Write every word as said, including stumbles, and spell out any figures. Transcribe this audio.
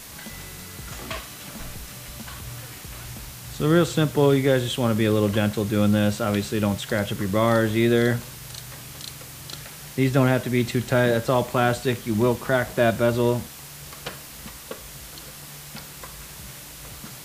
So real simple, you guys just want to be a little gentle doing this. Obviously don't scratch up your bars either. These don't have to be too tight, that's all plastic. You will crack that bezel.